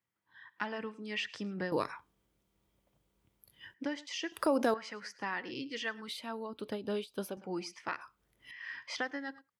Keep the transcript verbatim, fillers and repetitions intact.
ale również kim była. Dość szybko udało się ustalić, że musiało tutaj dojść do zabójstwa. Ślady, na